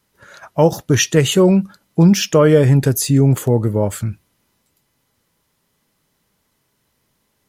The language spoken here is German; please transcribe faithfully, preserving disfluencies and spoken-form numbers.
auch Bestechung und Steuerhinterziehung vorgeworfen.